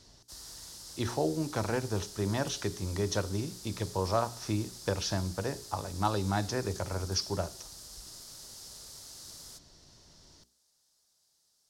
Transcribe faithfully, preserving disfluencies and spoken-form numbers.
I fou un carrer dels primers que tingué jardí i que posà fi per sempre a la mala imatge de carrer descurat.